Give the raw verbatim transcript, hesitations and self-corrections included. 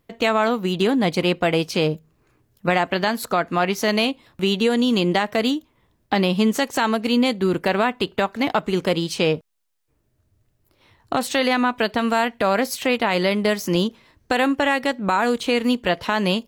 હત્યાવાળો video નજરે પડે છે. વડાપ્રધાન સ્કોટ મોરિસને વિડીયોની નિંદા કરી અને હિંસક સામગ્રીને દૂર કરવા ટિકટોકને અપીલ કરી છે. ઓસ્ટ્રેલિયામાં પ્રથમવાર ટોરસ સ્ટ્રેટ આઇલેન્ડર્સની પરંપરાગત બાળ ઉછેરની પ્રથાને